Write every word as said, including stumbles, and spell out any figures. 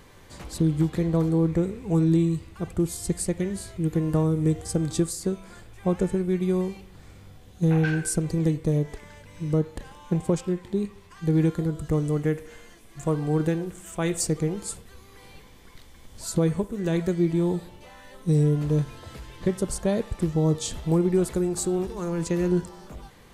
So you can download only up to six seconds. You can down make some gifs out of your video and something like that, but unfortunately the video cannot be downloaded for more than five seconds. So I hope you like the video and hit subscribe to watch more videos coming soon on our channel.